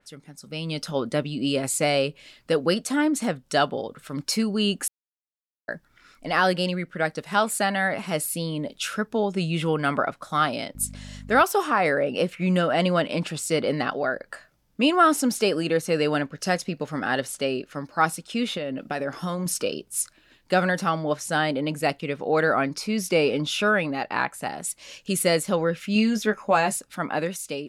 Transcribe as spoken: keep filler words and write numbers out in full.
in Pennsylvania told W E S A that wait times have doubled from two weeks. An Allegheny Reproductive Health Center has seen triple the usual number of clients. They're also hiring if you know anyone interested in that work. Meanwhile, some state leaders say they want to protect people from out of state from prosecution by their home states. Governor Tom Wolf signed an executive order on Tuesday ensuring that access. He says he'll refuse requests from other states